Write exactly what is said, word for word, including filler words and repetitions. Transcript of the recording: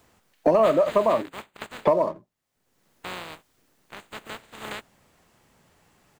آه، لأ طبعًا، طبعًا.